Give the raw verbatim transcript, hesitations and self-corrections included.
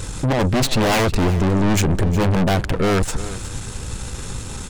The mere bestiality of the illusion could bring him back to Earth.